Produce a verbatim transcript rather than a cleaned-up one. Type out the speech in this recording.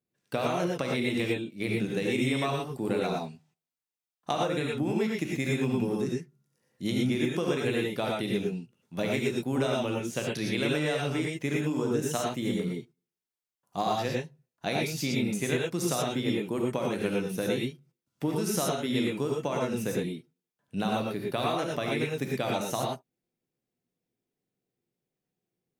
கால பயணிகள் என்று தைரியமாக கூறலாம். அவர்கள் பூமிக்கு திரும்பும் போது இங்கிருப்பவர்களை காட்டிலும் வயது கூடாமல் சற்று இளமையாகவே திரும்புவது சாத்தியமே. ஆக ஐன்ஸ்டீனின் சிறப்பு சார்பியல் கோட்பாடுகளும் சரி, பொது சார்பியல் கோட்பாடும் சரி, நமக்கு கால பயணத்துக்கான சா